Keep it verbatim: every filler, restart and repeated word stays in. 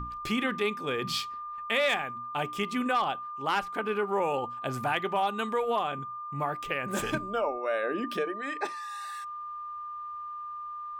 Peter Dinklage, and, I kid you not, last credited role as Vagabond number one, Mark Hansen. No way, are you kidding me?